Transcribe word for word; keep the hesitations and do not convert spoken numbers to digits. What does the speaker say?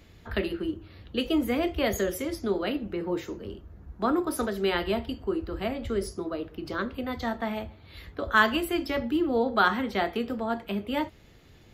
खड़ी हुई, लेकिन जहर के असर से स्नो वाइट बेहोश हो गई। बोनो को समझ में आ गया कि कोई तो है जो स्नो वाइट की जान लेना चाहता है। तो आगे से जब भी वो बाहर जाते तो बहुत एहतियात